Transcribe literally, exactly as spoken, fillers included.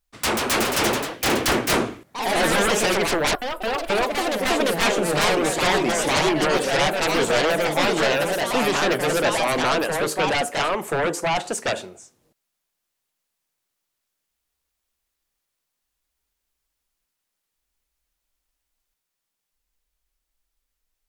Please be sure to visit us online at swissco.com forward slash discussions.